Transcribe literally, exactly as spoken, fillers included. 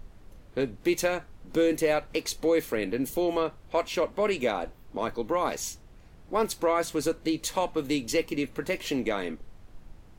Her bitter, burnt-out ex-boyfriend and former hotshot bodyguard, Michael Bryce. Once Bryce was at the top of the executive protection game.